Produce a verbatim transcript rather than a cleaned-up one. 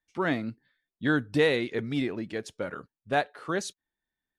spring, your day immediately gets better. That crisp